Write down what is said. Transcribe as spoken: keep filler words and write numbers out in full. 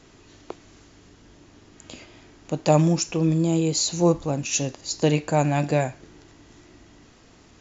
потому что у меня есть свой планшет старика нога